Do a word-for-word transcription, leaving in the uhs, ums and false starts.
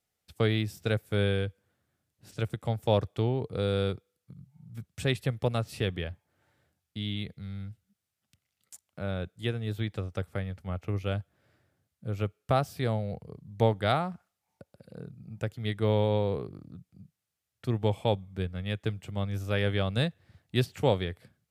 twojej strefy, strefy komfortu yy, przejściem ponad siebie. I yy, jeden jezuita to tak fajnie tłumaczył, że, że pasją Boga, takim jego turbo hobby, no nie tym, czym on jest zajawiony, jest człowiek.